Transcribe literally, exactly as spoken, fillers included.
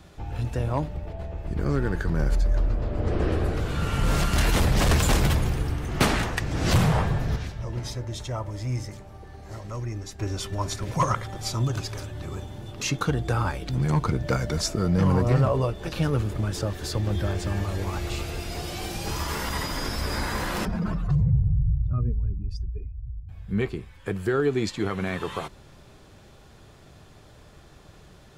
Aren't they all? You know they're gonna come after you. Nobody said this job was easy. Hell, nobody in this business wants to work, but somebody's gotta do it. She could have died. Well, they all could have died. That's the name no, of the game. No, no, look, I can't live with myself if someone dies on my watch. Job ain't what it used to be. Mickey, at very least you have an anger problem.